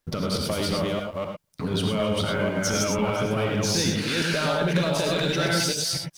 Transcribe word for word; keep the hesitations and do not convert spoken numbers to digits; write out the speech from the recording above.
done us a favour as well, and uh, we'll have to wait and see. Now, let me go and take the address.